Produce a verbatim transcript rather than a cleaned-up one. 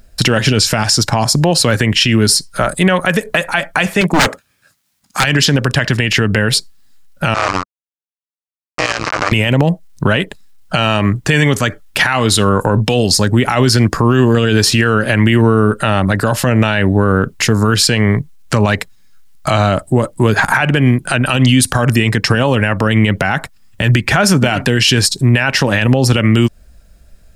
the direction as fast as possible. So I think she was, uh, you know, I think, I, I think, look, I understand the protective nature of bears, um, and any animal, right? Um, same thing with like cows or, or bulls. Like we, I was in Peru earlier this year and we were, um, my girlfriend and I were traversing the, like, uh, what, what had been an unused part of the Inca Trail. They're now bringing it back. And because of that, there's just natural animals that have moved